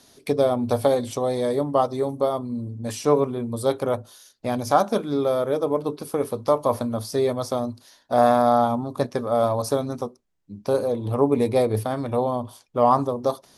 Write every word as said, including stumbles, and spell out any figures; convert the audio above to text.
كده متفائل شوية يوم بعد يوم بقى، من الشغل للمذاكرة. يعني ساعات الرياضة برضو بتفرق في الطاقة في النفسية مثلا. آه ممكن تبقى وسيلة إن أنت ت- الهروب الإيجابي، فاهم؟ اللي هو لو عندك ضغط